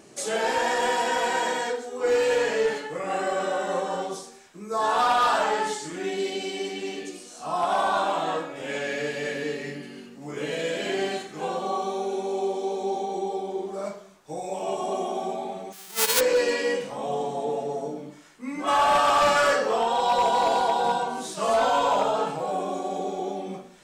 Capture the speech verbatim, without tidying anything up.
Set with pearls, thy streets are paved with gold. Home, sweet home, my long sought home,